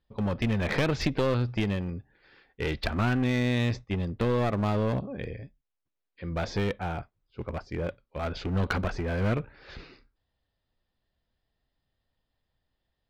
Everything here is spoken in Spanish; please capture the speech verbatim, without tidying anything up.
como tienen ejércitos, tienen eh, chamanes, tienen todo armado eh, en base a su capacidad o a su no capacidad de ver.